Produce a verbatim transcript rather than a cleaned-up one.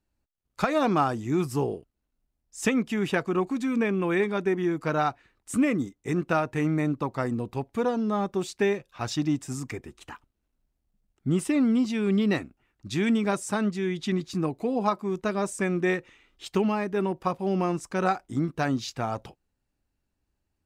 加山雄三。せんきゅうひゃくろくじゅうねんの映画デビューから常にエンターテインメント界のトップランナーとして走り続けてきた。にせんにじゅうにねんじゅうにがつさんじゅういちにちの紅白歌合戦で人前でのパフォーマンスから引退した後、